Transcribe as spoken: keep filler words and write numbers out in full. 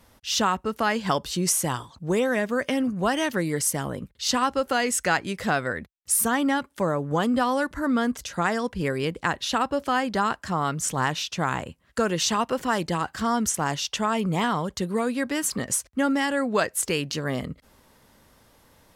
Shopify helps you sell wherever and whatever you're selling. Shopify's got you covered. Sign up for a one dollar per month trial period at shopify.com slash try. Go to shopify.com slash try now to grow your business, no matter what stage you're in.